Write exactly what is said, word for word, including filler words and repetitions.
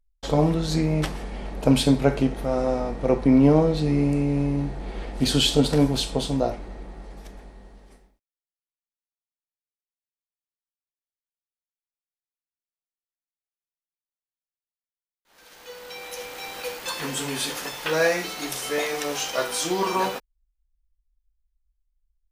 Cômodos e estamos sempre aqui para, para opiniões e, e sugestões também que vocês possam dar. Temos o Music for Play e vemos Azzurro.